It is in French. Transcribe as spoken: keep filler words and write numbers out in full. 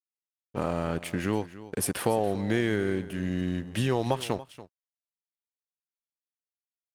Bah, tu joues. Et cette fois, on met euh, du billet en marchand.